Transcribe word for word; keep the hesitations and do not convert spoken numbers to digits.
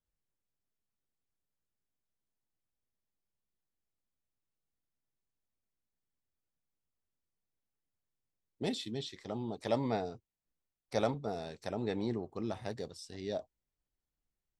ماشي ماشي، كلام كلام كلام كلام جميل وكل حاجة، بس هي